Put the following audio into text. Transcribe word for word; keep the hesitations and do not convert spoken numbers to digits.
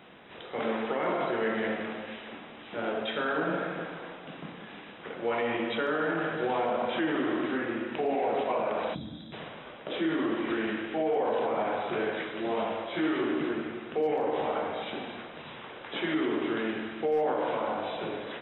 On the front, doing a uh, turn, one eighty turn, one, two, three, four, five, two, three, four, five, six, one, two, three, four, five, six, two, three, four, five, six.